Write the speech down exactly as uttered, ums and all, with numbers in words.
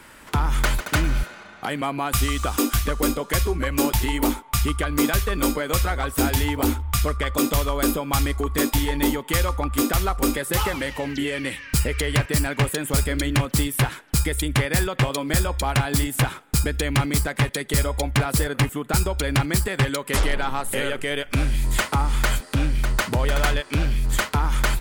Ah, mm, ay mamacita, te cuento que tú me motivas y que al mirarte no puedo tragar saliva, porque con todo eso mami que usted tiene yo quiero conquistarla porque sé que me conviene. Es que ella tiene algo sensual que me hipnotiza, que sin quererlo todo me lo paraliza. Vete mamita que te quiero complacer, disfrutando plenamente de lo que quieras hacer. Ella quiere, mm, ah, mm, voy a darle, mm, ah,